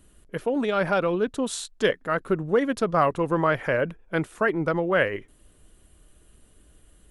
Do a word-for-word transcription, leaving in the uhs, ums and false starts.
If only I had a little stick, I could wave it about over my head and frighten them away.